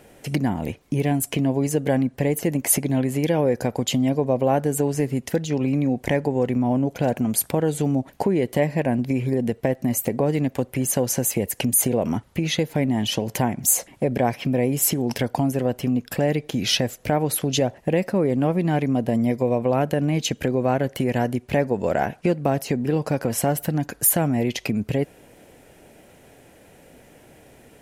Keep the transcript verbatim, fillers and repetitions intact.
Signali. Iranski novoizabrani predsjednik signalizirao je kako će njegova vlada zauzeti tvrđu liniju u pregovorima o nuklearnom sporazumu koji je Teheran dvije hiljade petnaeste. godine potpisao sa svjetskim silama, piše Financial Times. Ebrahim Raisi, ultrakonzervativni klerik i šef pravosuđa, rekao je novinarima da njegova vlada neće pregovarati radi pregovora i odbacio bilo kakav sastanak sa američkim predsjednikom